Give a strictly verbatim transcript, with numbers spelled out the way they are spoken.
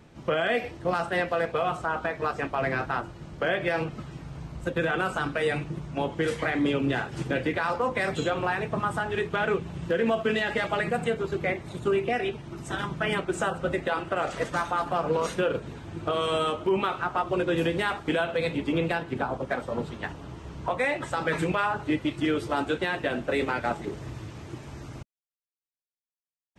baik kelasnya yang paling bawah sampai kelas yang paling atas, baik yang sederhana sampai yang mobil premiumnya. Jadi AutoCare juga melayani pemasangan unit baru dari mobil Niaga yang paling kecil Suzuki Carry sampai yang besar seperti dump truck, excavator, loader, uh, bumak, apapun itu unitnya, bila pengen didinginkan jika AutoCare solusinya. Oke, sampai jumpa di video selanjutnya dan terima kasih.